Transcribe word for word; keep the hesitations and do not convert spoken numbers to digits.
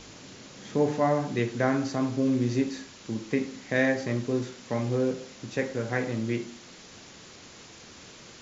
So far they've done some home visits to take hair samples from her to check her height and weight.